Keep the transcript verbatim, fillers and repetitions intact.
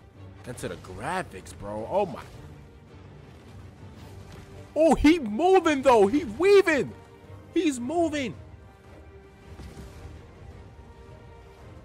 And to the graphics, bro. Oh my. Oh, he moving though. He weaving. He's moving.